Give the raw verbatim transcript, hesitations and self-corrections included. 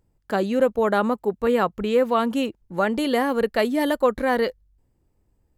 கையுறை போடாம குப்பைய அப்படியே வாங்கி வண்டில அவரு கையால கொட்டுறாரு.